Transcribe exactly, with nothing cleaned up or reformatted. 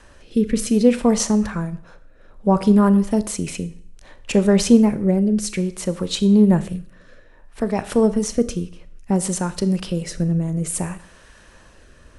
He proceeded for some time, walking on without ceasing, traversing at random streets of which he knew nothing, forgetful of his fatigue, as is often the case when a man is sad.